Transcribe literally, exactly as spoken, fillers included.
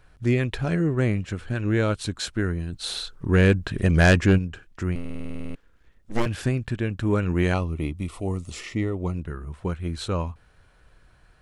The entire range of Henriotte's experience, read, imagined, dreamed, then fainted into unreality before the sheer wonder of what he saw.